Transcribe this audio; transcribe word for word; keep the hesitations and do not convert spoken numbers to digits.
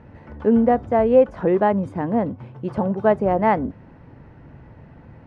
응답자의 절반 이상은 이 정부가 제안한